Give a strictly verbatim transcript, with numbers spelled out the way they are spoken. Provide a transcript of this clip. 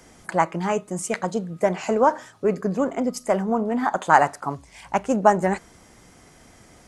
لكن هاي التنسيقة جدا حلوة وتقدرون انتم تستلهمون منها اطلالتكم. اكيد بنزل